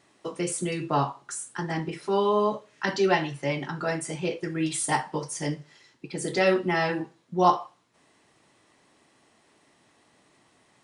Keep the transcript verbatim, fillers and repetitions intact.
up this new box, and then before I do anything I'm going to hit the reset button, because I don't know what